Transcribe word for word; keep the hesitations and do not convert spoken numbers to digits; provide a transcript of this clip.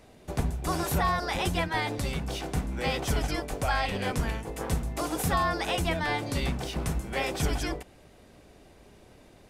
Ulusal egemenlik ve çocuk bayramı. Ulusal egemenlik ve çocuk